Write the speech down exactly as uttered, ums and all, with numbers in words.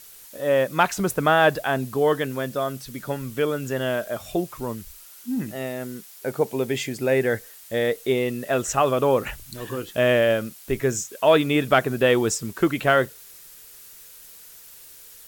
uh, Maximus the Mad and Gorgon went on to become villains in a, a Hulk run. Hmm. Um, a couple of issues later uh, in El Salvador. No good. Um, because all you needed back in the day was some kooky character.